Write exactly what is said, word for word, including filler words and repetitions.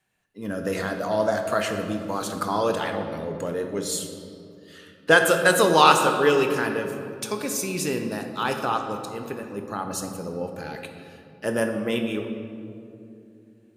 You know, they had all that pressure to beat Boston College. I don't know, but it was that's a, that's a loss that really kind of took a season that I thought looked infinitely promising for the Wolfpack, and then maybe